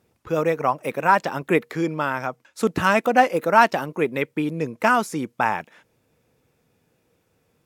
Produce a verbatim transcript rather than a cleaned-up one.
เพื่อเรียกร้องเอกราชจากอังกฤษคืนมาครับสุดท้ายก็ได้เอกราชจากอังกฤษในปีหนึ่งพันเก้าร้อยสี่สิบแปด